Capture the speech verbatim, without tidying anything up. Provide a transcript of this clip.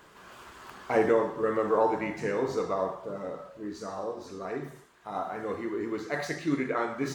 I don't remember all the details about uh, Rizal's life. Uh, I know he, he was executed on this